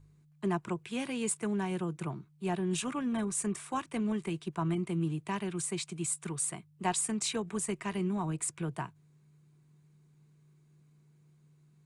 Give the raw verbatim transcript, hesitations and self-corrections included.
În apropiere este un aerodrom, iar în jurul meu sunt foarte multe echipamente militare rusești distruse, dar sunt și obuze care nu au explodat.